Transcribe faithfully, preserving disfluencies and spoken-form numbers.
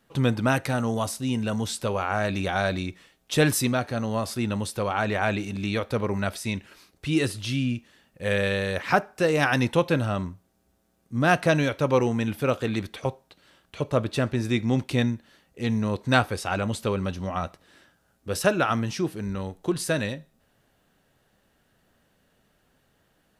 دورتموند ما كانوا واصلين لمستوى عالي عالي، تشيلسي ما كانوا واصلين لمستوى عالي عالي اللي يعتبروا منافسين، بي اس جي حتى يعني توتنهام ما كانوا يعتبروا من الفرق اللي بتحط تحطها بالتشامبيونز ليج ممكن انه تنافس على مستوى المجموعات. بس هلا عم نشوف انه كل سنة